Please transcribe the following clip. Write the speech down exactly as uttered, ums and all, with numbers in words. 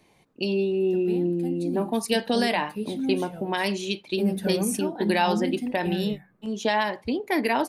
E não conseguia tolerar um clima com mais de trinta e cinco graus ali para mim, já trinta graus